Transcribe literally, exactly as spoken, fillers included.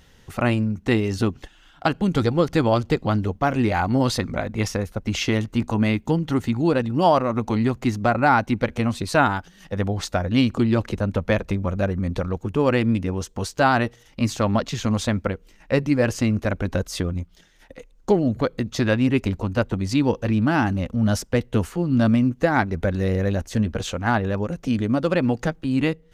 frainteso, al punto che molte volte quando parliamo sembra di essere stati scelti come controfigura di un horror con gli occhi sbarrati perché non si sa e devo stare lì con gli occhi tanto aperti a guardare il mio interlocutore, mi devo spostare, insomma ci sono sempre eh, diverse interpretazioni. Comunque c'è da dire che il contatto visivo rimane un aspetto fondamentale per le relazioni personali e lavorative, ma dovremmo capire